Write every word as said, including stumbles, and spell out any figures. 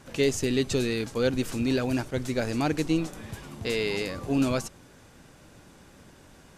que es el hecho de poder difundir las buenas prácticas de marketing. Eh, uno va